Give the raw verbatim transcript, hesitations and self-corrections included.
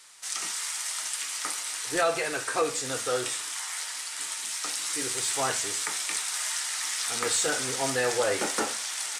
We are getting a coating of those beautiful spices, and they're certainly on their way.